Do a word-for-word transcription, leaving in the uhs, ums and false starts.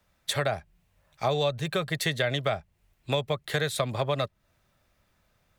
ଛଡ଼ା, ଆଉ ଅଧିକ କିଛି ଜାଣିବା, ମୋ ପକ୍ଷରେ ସମ୍ଭବ ନ ।